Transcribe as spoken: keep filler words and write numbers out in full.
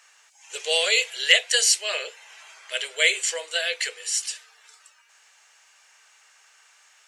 The boy leapt as well, but away from the alchemist.